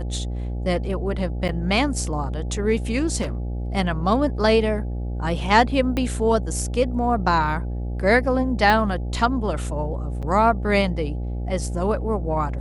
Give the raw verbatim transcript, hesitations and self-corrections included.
that it would have been manslaughter to refuse him, and a moment later I had him before the Skidmore bar, gurgling down a tumblerful of raw brandy as though it were water.